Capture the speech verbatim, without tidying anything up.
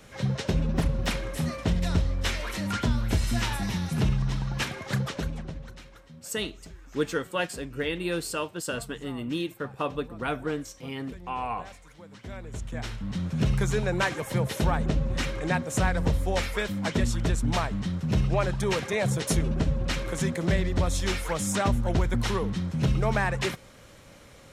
Saint, which reflects a grandiose self-assessment and a need for public reverence and awe. Cause in the night you'll feel fright, and at the sight of a four-fifth, I guess you just might want to do a dance or two, cause he can maybe bust you for self or with a crew, no matter if